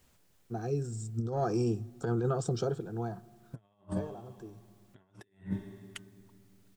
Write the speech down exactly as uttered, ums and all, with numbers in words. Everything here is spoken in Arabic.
انا عايز نوع ايه، فاهم؟ لان انا اصلا مش عارف الانواع. تخيل عملت ايه.